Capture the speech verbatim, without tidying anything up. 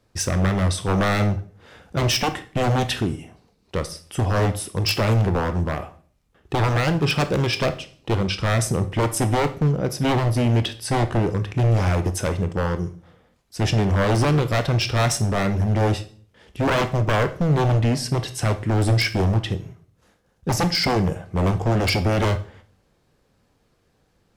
Samannas Roman ein Stück Geometrie, das zu Holz und Stein geworden war. Der Roman beschreibt eine Stadt, deren Straßen und Plätze wirken, als wären sie mit Zirkel und Lineal gezeichnet worden. Zwischen den Häusern rattern Straßenbahnen hindurch. Die alten Bauten nehmen dies mit zeitlosem Schwermut hin. Es sind schöne, melancholische Bilder,